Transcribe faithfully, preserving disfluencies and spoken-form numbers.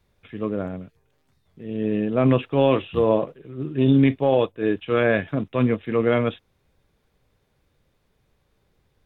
filograna. E l'anno scorso il nipote, cioè Antonio Filograna